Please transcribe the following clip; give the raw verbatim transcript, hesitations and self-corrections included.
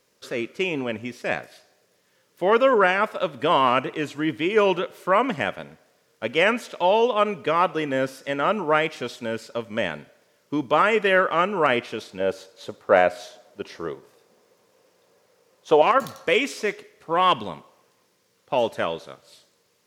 verse eighteen when he says, "For the wrath of God is revealed from heaven against all ungodliness and unrighteousness of men, who by their unrighteousness suppress the truth." So our basic problem, Paul tells us,